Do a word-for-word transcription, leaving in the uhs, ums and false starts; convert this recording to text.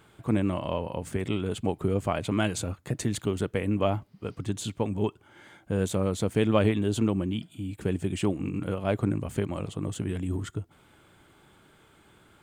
Räikkönen og, og Vettel små kørefejl, som altså kan tilskrives, at banen var på det tidspunkt våd. Så, så Vettel var helt nede som nummer ni i kvalifikationen. Räikkönen var femmer eller sådan noget, så vidt jeg lige husker.